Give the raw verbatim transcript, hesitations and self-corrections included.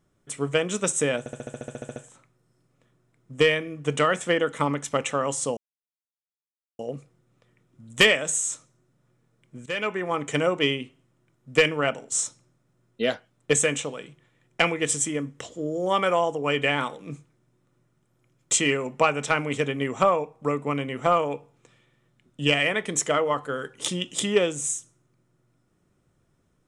It's Revenge of the Sith, then the Darth Vader comics by Charles Soule, this, then Obi-Wan Kenobi, then Rebels. Yeah. Essentially. And we get to see him plummet all the way down to, by the time we hit A New Hope, Rogue One, A New Hope, yeah, Anakin Skywalker, he he is